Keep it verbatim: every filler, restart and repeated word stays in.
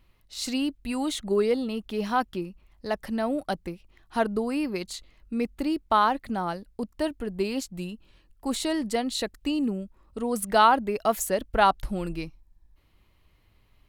ਸ਼੍ਰੀ ਪੀਯੂਸ਼ ਗੋਇਲ ਨੇ ਕਿਹਾ ਕਿ ਲਖਨਊ ਅਤੇ ਹਰਦੋਈ ਵਿੱਚ ਮਿਤਰੀ ਪਾਰਕ ਨਾਲ ਉੱਤਰ ਪ੍ਰਦੇਸ਼ ਦੀ ਕੁਸ਼ਲ ਜਨਸ਼ਕਤੀ ਨੂੰ ਰੋਜ਼ਗਾਰ ਦੇ ਅਵਸਰ ਪ੍ਰਾਪਤ ਹੋਣਗੇ।